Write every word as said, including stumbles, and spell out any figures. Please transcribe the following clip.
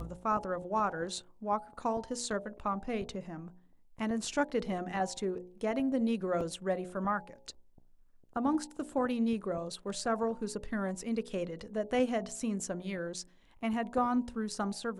of the Father of Waters, Walker called his servant Pompey to him and instructed him as to getting the Negroes ready for market. Amongst the forty Negroes were several whose appearance indicated that they had seen some years and had gone through some service